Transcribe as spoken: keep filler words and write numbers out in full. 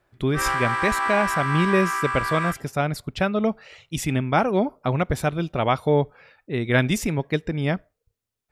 gigantescas, a miles de personas que estaban escuchándolo, y sin embargo, aún a pesar del trabajo eh, grandísimo que él tenía,